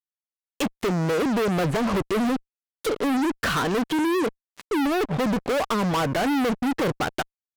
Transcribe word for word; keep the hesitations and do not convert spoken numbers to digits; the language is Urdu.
اتنے بے مزہ ہوتے ہیں کہ انہیں کھانے کے لیے میں خود کو آمادہ نہیں کر پاتا۔